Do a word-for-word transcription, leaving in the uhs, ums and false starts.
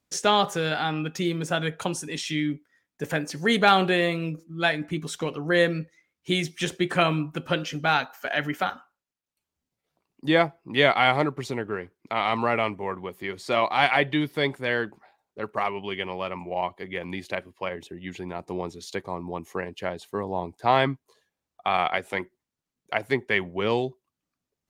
starter, and the team has had a constant issue defensive rebounding, letting people score at the rim. He's just become the punching bag for every fan. Yeah, yeah, I one hundred percent agree. I'm right on board with you. So I, I do think they're they're probably going to let him walk. Again, these type of players are usually not the ones that stick on one franchise for a long time. Uh, I think I think they will